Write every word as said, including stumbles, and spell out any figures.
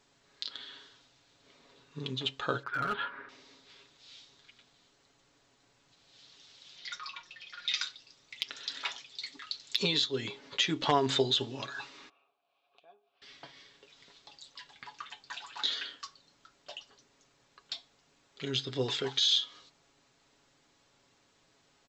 I'll just park that. Easily two palmfuls of water. There's the Volfix